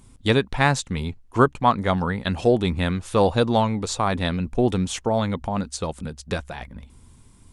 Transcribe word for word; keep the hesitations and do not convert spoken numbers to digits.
Yet it passed me, gripped Montgomery, and holding him, fell headlong beside him and pulled him sprawling upon itself in its death agony.